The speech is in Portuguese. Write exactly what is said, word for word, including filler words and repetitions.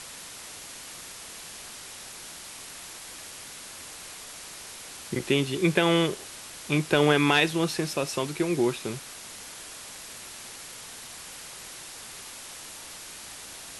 Entendi. Então, então é mais uma sensação do que um gosto, né?